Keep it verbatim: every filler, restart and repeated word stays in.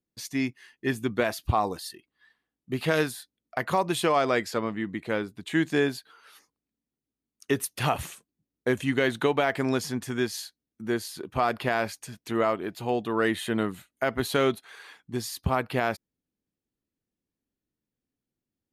honesty is the best policy. Because I called the show I Like Some of You because the truth is, it's tough. If you guys go back and listen to this this podcast throughout its whole duration of episodes, this podcast